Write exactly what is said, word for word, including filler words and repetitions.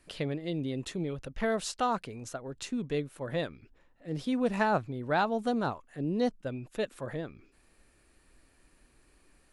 came an Indian to me with a pair of stockings that were too big for him, and he would have me ravel them out and knit them fit for him.